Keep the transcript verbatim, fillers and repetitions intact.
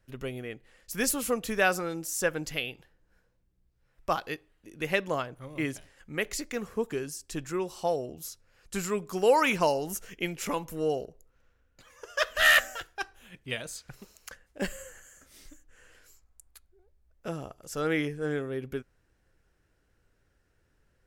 to bring it in. So this was from two thousand seventeen. But it, the headline oh, okay. is Mexican hookers to drill holes, to drill glory holes in Trump wall. Yes. uh, so let me let me read a bit.